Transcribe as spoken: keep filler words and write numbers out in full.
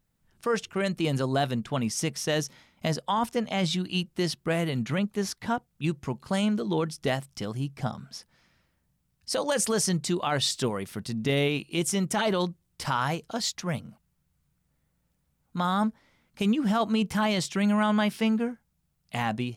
First Corinthians eleven twenty-six says, "As often as you eat this bread and drink this cup, you proclaim the Lord's death till he comes." So let's listen to our story for today. It's entitled, Tie a String. "Mom, can you help me tie a string around my finger?" Abby